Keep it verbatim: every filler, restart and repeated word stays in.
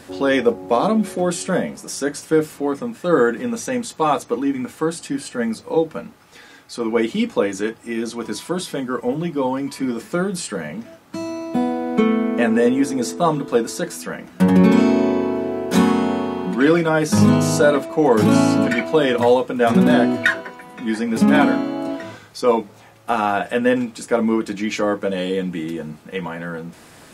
Play the bottom four strings, the sixth, fifth, fourth, and third, in the same spots, but leaving the first two strings open. So the way he plays it is with his first finger only going to the third string, and then using his thumb to play the sixth string. Really nice set of chords can be played all up and down the neck using this pattern. So, uh, and then just got to move it to G sharp and A and B and A minor and